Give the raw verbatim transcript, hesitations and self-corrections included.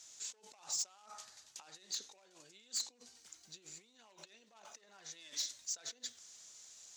Se eu passar, a gente corre um risco de vir alguém bater na gente. Se a gente